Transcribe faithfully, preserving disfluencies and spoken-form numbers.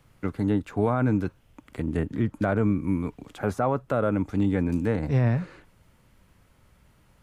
굉장히 좋아하는 듯 이제 나름 잘 싸웠다라는 분위기였는데 예.